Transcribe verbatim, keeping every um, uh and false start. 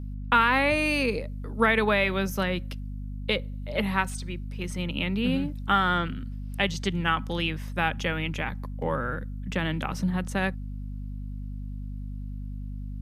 I right away was like, it it has to be Pacey and Andy. Mm-hmm. Um, I just did not believe that Joey and Jack or Jen and Dawson had sex.